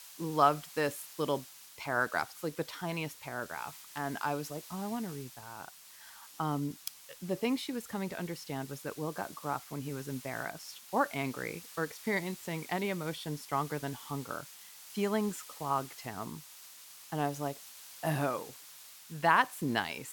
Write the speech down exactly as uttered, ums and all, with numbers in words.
loved this little paragraph. It's like the tiniest paragraph. And I was like, oh, I want to read that. Um, the thing she was coming to understand was that Will got gruff when he was embarrassed or angry or experiencing any emotion stronger than hunger. Feelings clogged him. And I was like, oh, that's nice.